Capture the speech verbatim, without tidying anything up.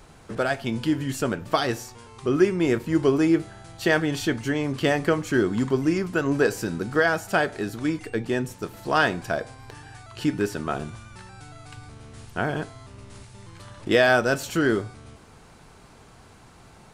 but I can give you some advice. Believe me, if you believe, championship dream can come true. You believe, then listen. The grass type is weak against the flying type. Keep this in mind. Alright. Yeah, that's true.